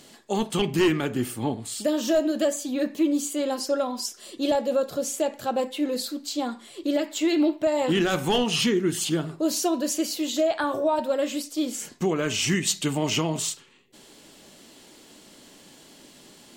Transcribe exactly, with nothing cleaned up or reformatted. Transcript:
Entendez ma défense. D'un jeune audacieux, punissez l'insolence. Il a de votre sceptre abattu le soutien. Il a tué mon père. Il a vengé le sien. Au sang de ses sujets, un roi doit la justice. Pour la juste vengeance,